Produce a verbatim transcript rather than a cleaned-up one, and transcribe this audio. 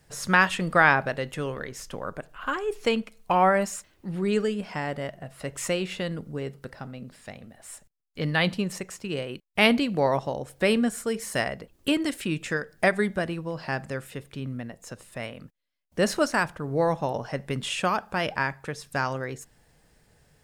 smash and grab at a jewelry store. But I think Aris really had a, a fixation with becoming famous. In nineteen sixty-eight, Andy Warhol famously said, "In the future, everybody will have their fifteen minutes of fame." This was after Warhol had been shot by actress Valerie.